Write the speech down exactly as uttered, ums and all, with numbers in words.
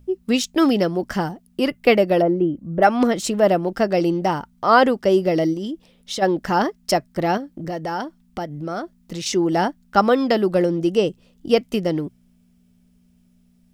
ವಿಷ್ಣುವಿನ ಮುಖ ಇರ್ಕೆಡೆಗಳಲ್ಲಿ ಬ್ರಹ್ಮ ಶಿವರ ಮುಖಗಳಿಂದ ಆರು ಕೈಗಳಲ್ಲಿ ಶಂಖ ಚಕ್ರ ಗದಾ ಪದ್ಮ ತ್ರಿಶೂಲ ಕಮಂಡಲುಗಳೊಂದಿಗೆ ಎತ್ತಿದನು